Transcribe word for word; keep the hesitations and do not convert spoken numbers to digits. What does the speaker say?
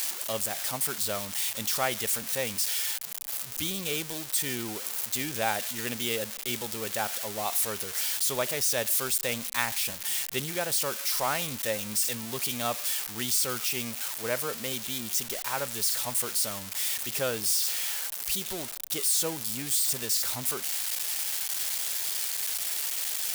of that comfort zone and try different things. Being able to do that, you're going to be able to adapt a lot further. So like I said, first thing, action. Then you got to start trying things and looking up, researching, whatever it may be to get out of this comfort zone, because people get so used to this comfort